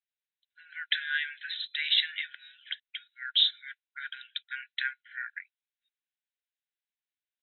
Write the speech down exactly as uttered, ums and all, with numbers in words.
Over time, the station evolved towards more adult contemporary.